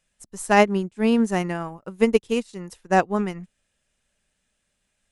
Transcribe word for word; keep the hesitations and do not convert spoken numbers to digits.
It's beside me dreams, I know, of vindications for that woman.